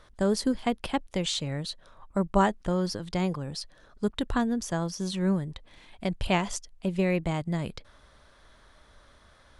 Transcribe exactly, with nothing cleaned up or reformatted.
Those who had kept their shares, or bought those of danglers, looked upon themselves as ruined, and passed a very bad night.